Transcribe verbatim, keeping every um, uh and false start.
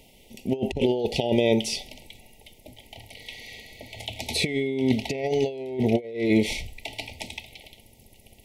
we'll put a little comment to download Wave